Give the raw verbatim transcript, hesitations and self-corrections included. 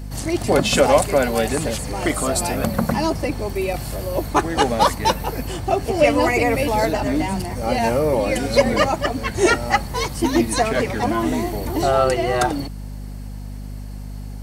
Well, it shut off right away, didn't it? Pretty close to it. I don't think we'll be up for a little while. We will not again. Hopefully, if you ever want to go to Florida, they're down there. I yeah. know. You're, I you're welcome. Uh, you need to check your money. Oh, yeah.